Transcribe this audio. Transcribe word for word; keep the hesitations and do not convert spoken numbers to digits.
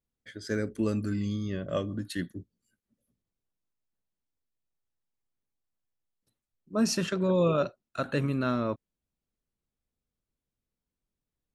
Acho que seria pulando linha, algo do tipo. Mas você chegou a, a terminar.